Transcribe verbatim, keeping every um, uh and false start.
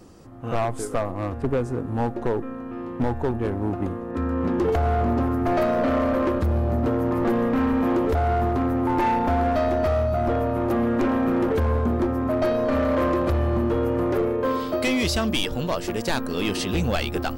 Rough Star 啊，这个是 Mogul Mogul 的 Ruby。跟玉相比，红宝石的价格又是另外一个档